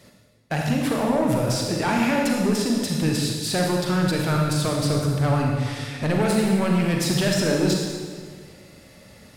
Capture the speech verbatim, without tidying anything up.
I think for all of us, I had to listen to this several times. I found this song so compelling, and it wasn't even one you had suggested. I listened